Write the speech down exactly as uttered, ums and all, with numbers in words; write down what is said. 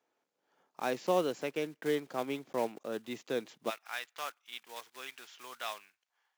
I saw the second train coming from a distance, but I thought it was going to slow down.